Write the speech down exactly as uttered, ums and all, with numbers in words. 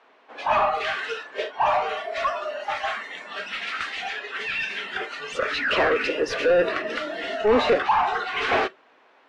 Such a character, this bird, won't you?